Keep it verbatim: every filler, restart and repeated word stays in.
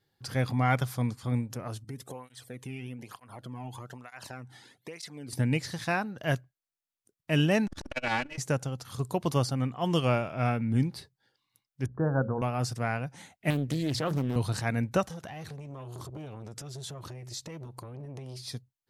regelmatig van, van als Bitcoins of Ethereum die gewoon hard omhoog, hard omlaag gaan. Deze munt is naar niks gegaan. Het ellendige daaraan is dat er het gekoppeld was aan een andere uh, munt. De Terra-dollar als het ware. En die is ook naar nul gegaan. En dat had eigenlijk niet mogen gebeuren. Want dat was een zogeheten stablecoin. En die is